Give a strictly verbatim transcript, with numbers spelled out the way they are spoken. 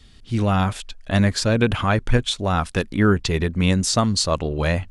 He laughed, an excited high-pitched laugh that irritated me in some subtle way.